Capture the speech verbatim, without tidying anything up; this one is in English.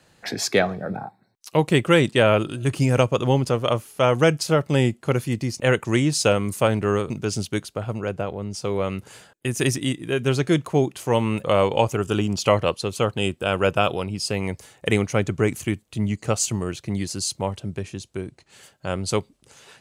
actually scaling or not. Okay, great. Yeah, looking it up at the moment. I've I've uh, read certainly quite a few decent. Eric Ries, um, founder of Business Books, but I haven't read that one. So um, it's, it's it, there's a good quote from uh, author of The Lean Startup. So I've certainly uh, read that one. He's saying anyone trying to break through to new customers can use this smart, ambitious book. Um, so